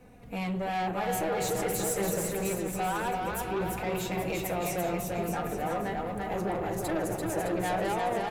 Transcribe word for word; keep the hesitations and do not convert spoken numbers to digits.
And uh, like I said, it's just it's a sense of community pride, it's beautification, it's also economic development as well as tourism. So, you know,